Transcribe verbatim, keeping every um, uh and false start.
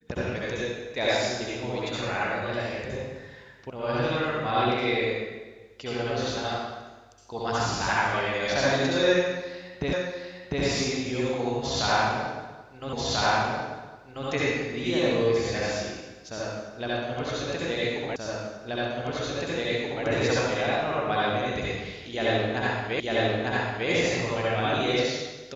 de repente te hace sentir como bicho raro de la gente. Pues no es lo normal que, que una persona coma sano. O sea, el hecho de, de, de decir yo como sano, no sano, no tendría luego que ser así. O sea, la, una persona tendría que comer, o sea, la, una persona tendría que comer de esa manera normalmente y algunas, ve, y algunas veces comer mal y es